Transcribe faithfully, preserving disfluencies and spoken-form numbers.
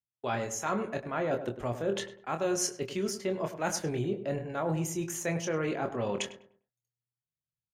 While some admired the prophet, others accused him of blasphemy, and now he seeks sanctuary abroad.